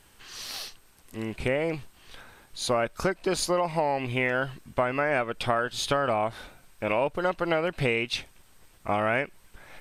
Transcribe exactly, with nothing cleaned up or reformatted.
Okay, so I click this little home here by my avatar to start off. It'll open up another page. Alright,